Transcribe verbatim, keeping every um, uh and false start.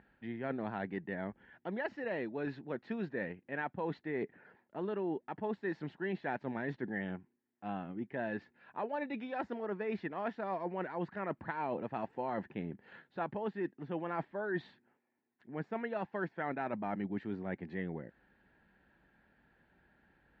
Y'all know how I get down. Um, yesterday was, what, Tuesday, and I posted a little, I posted some screenshots on my Instagram uh, because I wanted to give y'all some motivation. Also, I wanted, I was kind of proud of how far I've came. So I posted, so when I first, when some of y'all first found out about me, which was like in January,